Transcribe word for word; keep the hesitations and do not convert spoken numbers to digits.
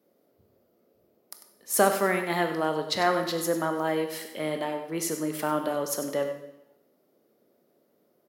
suffering. I have a lot of challenges in my life, and I recently found out some dev-